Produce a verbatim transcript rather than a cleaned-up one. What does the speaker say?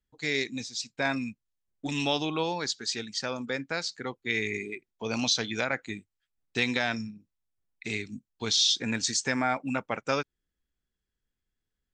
que necesitan un módulo especializado en ventas. Creo que podemos ayudar a que tengan, eh, pues, en el sistema un apartado